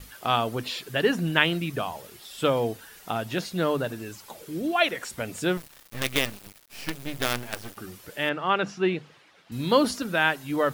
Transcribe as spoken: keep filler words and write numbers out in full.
uh, which that is ninety dollars. So uh, just know that it is quite expensive. And again, should be done as a group. And honestly, most of that you are